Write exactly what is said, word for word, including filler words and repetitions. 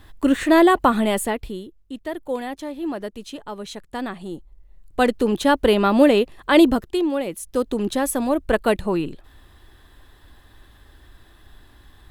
कृष्णाला पाहण्यासाठी इतर कोणाच्याही मदतीची आवश्यकता नाही, पण तुमच्या प्रेमामुळे आणि भक्तीमुळेच तो तुमच्यासमोर प्रकट होईल.